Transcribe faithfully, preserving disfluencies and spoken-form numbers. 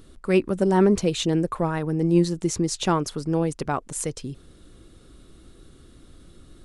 Great were the lamentation and the cry when the news of this mischance was noised about the city.